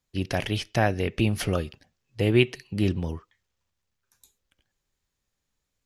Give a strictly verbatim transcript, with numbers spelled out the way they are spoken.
Guitarrista de Pink Floyd, David Gilmour.